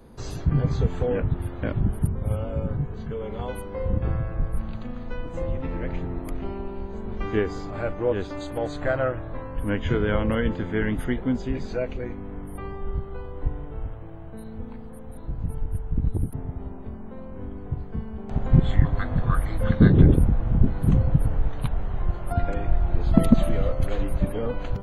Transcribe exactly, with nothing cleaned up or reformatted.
That's a Ford. Yeah. yeah. Uh, it's going out. It's a unidirectional. Yes. I have brought yes. a small scanner to make sure there are no interfering frequencies. Exactly.